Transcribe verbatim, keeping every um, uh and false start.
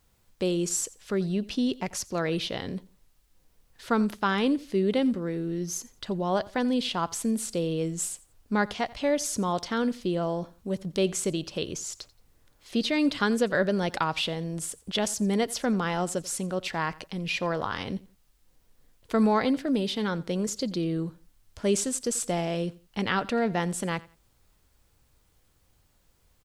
base for U P exploration. From fine food and brews to wallet-friendly shops and stays, Marquette pairs small-town feel with big city taste. Featuring tons of urban-like options, just minutes from miles of single track and shoreline. For more information on things to do, places to stay, and outdoor events and activities,